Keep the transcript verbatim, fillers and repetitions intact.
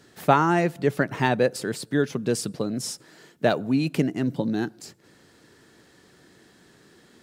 Five different habits or spiritual disciplines that we can implement